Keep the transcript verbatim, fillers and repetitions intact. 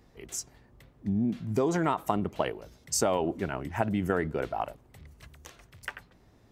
It's, those are not fun to play with. So, you know, you had to be very good about it.